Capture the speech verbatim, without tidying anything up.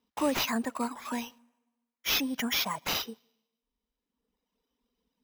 过强的光辉是一种傻气。